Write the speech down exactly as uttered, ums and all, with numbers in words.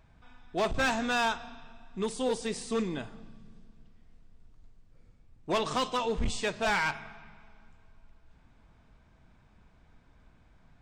وفهم نصوص السنة، والخطأ في الشفاعة.